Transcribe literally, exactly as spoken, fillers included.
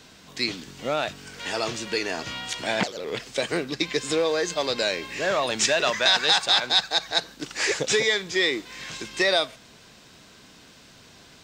in. Right. How long's it been out? Uh, Apparently, because they're always holidaying. They're all in bed, I'll bet, this time. T M G, dead up.